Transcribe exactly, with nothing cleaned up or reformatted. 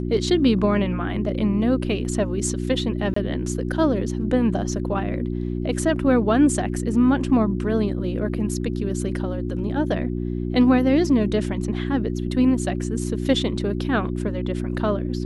It should be borne in mind that in no case have we sufficient evidence that colors have been thus acquired, except where one sex is much more brilliantly or conspicuously colored than the other, and where there is no difference in habits between the sexes sufficient to account for their different colors.